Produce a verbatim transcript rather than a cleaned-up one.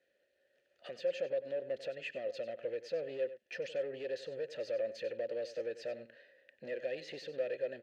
Անցյալ շաբաթ նոր մրցանիշ արձանագրվեցավ, երբ չորս հարյուր երեսունվեց հազար անձեր պատվաստվեցան, ներկայիս հիսուն տարեկան